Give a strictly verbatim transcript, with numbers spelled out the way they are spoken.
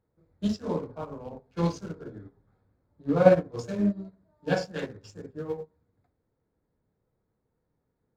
以上の数を表するという、いわゆるごせんにん養いの奇跡を